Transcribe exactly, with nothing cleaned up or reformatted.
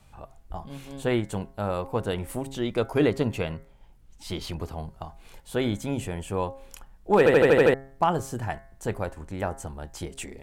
合啊，嗯、所以总呃或者你扶持一个傀儡政权也行不通啊。所以经济学人说，为巴勒斯坦这块土地要怎么解决